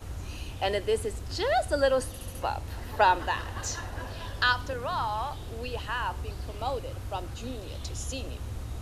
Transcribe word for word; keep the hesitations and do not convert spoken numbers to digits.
And this is just a little step up from that. After all, we have been promoted from junior to senior.